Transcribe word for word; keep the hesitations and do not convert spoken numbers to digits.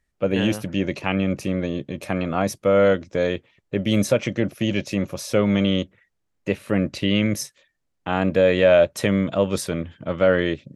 but they yeah. used to be the Canyon team, the, the Canyon Iceberg. They they've been such a good feeder team for so many different teams. And uh, yeah, Tim Elverson, a very